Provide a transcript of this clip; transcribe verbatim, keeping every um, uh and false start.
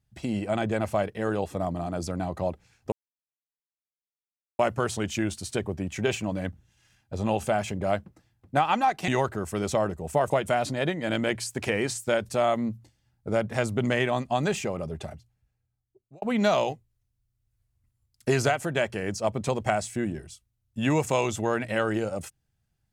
P, unidentified aerial phenomenon, as they're now called. I personally choose to stick with the traditional name as an old-fashioned guy. Now, I'm not New Yorker for this article. Far quite fascinating, and it makes the case that um, that has been made on, on this show at other times. What we know is that for decades, up until the past few years, U F Os were an area of